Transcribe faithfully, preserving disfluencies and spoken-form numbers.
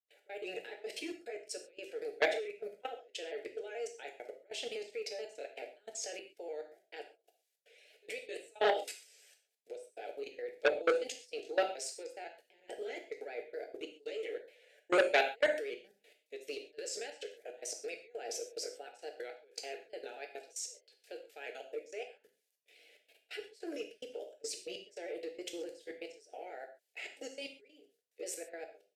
writing, I'm a few credits away from graduating from college, and I realized I have a Russian history test that I have not studied for at all. The dream itself was uh, weird, but what was interesting to us was that an Atlantic writer a week later wrote about their dream at the end of the semester, and I suddenly realized it was a class I forgot to attend, and now I have to sit for the final exam. How do so many people, as unique as our individual experiences are, have the same dream? Is there a